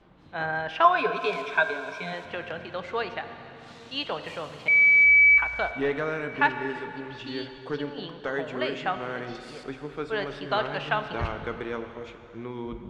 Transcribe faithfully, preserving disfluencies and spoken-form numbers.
呃，稍微有一点点差别，我先就整体都说一下。第一种就是我们前卡特，它是一批经营同类商品的企业，为了提高这个商品的